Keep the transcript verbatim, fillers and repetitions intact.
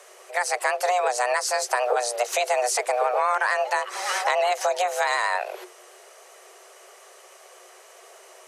Because the country was a narcissist and was defeated in the Second World War, and uh, and if we give uh,